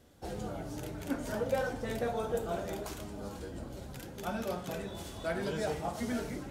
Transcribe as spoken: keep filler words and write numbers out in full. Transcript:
आपकी भी लगी